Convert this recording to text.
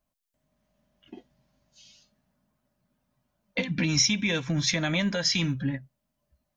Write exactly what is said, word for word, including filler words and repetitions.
El principio de funcionamiento es simple.